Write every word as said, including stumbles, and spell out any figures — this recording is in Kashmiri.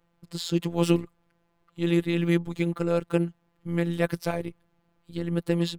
تہٕ سُہ تہِ وۄزُل. ییٚلہِ ریلوے بُکِنگ کلٲرکن مےٚ لیٚکہٕ ژارِ ییٚلہِ مےٚ تٔمِس